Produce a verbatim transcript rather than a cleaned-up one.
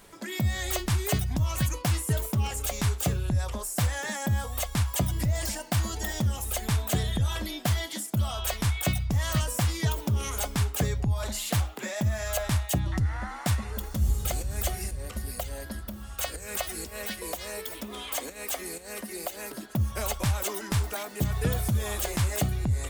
Mostra o que cê faz que eu te levo ao céu. Deixa tudo em off, o melhor ninguém descobre. Ela se amarra no playboy de chapéu. É o barulho da minha defesa.